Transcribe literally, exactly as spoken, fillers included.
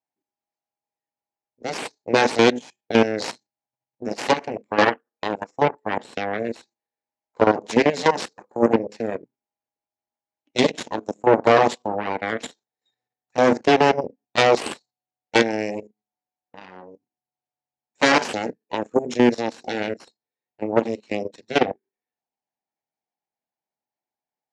This message is the second part of a four-part series called Jesus According to. Each of the four gospel writers have given us a um, facet of who Jesus is and what he came to do.